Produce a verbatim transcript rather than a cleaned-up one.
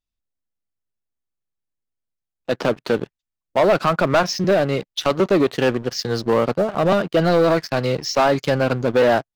E tabii tabii. Valla kanka Mersin'de hani çadır da götürebilirsiniz bu arada ama genel olarak hani sahil kenarında veya